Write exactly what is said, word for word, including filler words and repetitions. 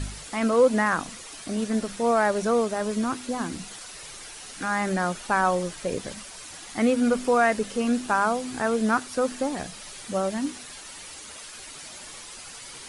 I am old now, and even before I was old I was not young. I am now foul of favour, and even before I became foul I was not so fair. Well then?